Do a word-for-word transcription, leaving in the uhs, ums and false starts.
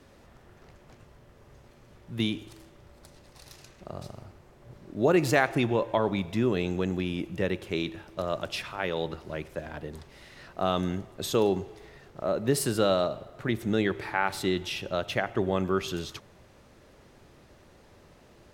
The uh, what exactly what are we doing when we dedicate uh, a child like that? And um, so uh, this is a pretty familiar passage, uh, chapter one, verses